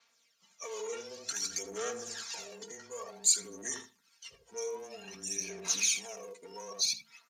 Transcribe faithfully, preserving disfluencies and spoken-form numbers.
aba barimo Perezida Bwana Nkundimana Museveni n'abamwungirije Mukeshimana Clémence.